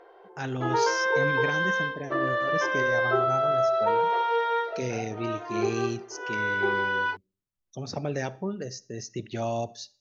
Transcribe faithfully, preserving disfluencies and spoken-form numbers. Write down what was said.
a los em, grandes emprendedores que abandonaron la escuela, que Bill Gates, que, ¿cómo se llama el de Apple? Este, Steve Jobs,